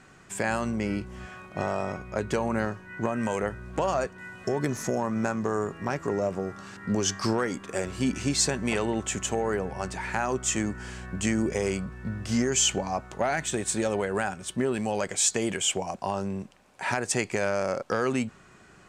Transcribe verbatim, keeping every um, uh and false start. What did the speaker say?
Found me uh, a donor run motor, but Organ Forum member Microlevel was great, and he, he sent me a little tutorial onto how to do a gear swap. Well, actually, it's the other way around. It's merely more like a stator swap on how to take a early